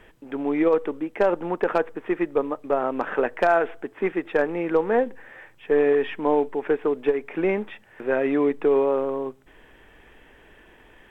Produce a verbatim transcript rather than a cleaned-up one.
דמויות, או בעיקר דמות אחת ספציפית במחלקה הספציפית שאני לומד, ששמו פרופסור ג'יי קלינץ', והיו איתו